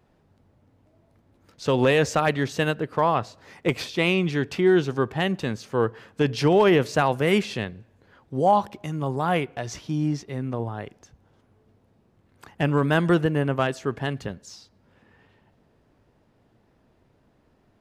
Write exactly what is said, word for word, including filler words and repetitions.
So lay aside your sin at the cross. Exchange your tears of repentance for the joy of salvation. Walk in the light as He's in the light. And remember the Ninevites' repentance.